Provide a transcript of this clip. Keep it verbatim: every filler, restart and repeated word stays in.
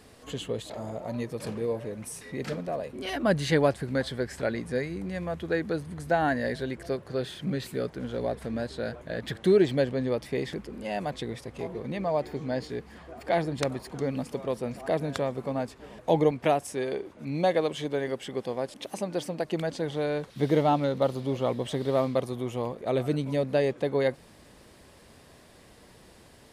przyszłość, a, a nie to, co było, więc jedziemy dalej. Nie ma dzisiaj łatwych meczów w Ekstralidze i nie ma tutaj bez dwóch zdania. Jeżeli kto, ktoś myśli o tym, że łatwe mecze, czy któryś mecz będzie łatwiejszy, to nie ma czegoś takiego. Nie ma łatwych meczy. W każdym trzeba być skupiony na sto procent, w każdym trzeba wykonać ogrom pracy, mega dobrze się do niego przygotować. Czasem też są takie mecze, że wygrywamy bardzo dużo albo przegrywamy bardzo dużo, ale wynik nie oddaje tego, jak